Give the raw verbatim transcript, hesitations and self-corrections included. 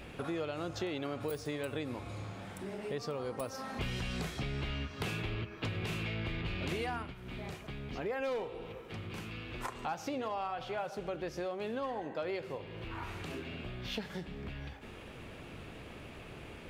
Partido la noche y no me puede seguir el ritmo. Eso es lo que pasa. Buen día. Mariano. Así no va a llegar a Super T C dos mil nunca, viejo. Yo...